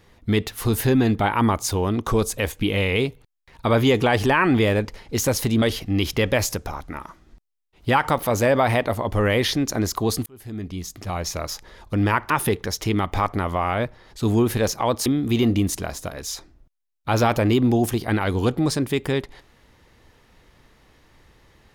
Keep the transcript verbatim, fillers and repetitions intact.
mit Fulfillment bei Amazon, kurz F B A. Aber wie ihr gleich lernen werdet, ist das für die euch nicht der beste Partner. Jakob war selber Head of Operations eines großen Fulfillment-Dienstleisters und merkt affig das Thema Partnerwahl sowohl für das Outsourcing wie den Dienstleister ist. Also hat er nebenberuflich einen Algorithmus entwickelt,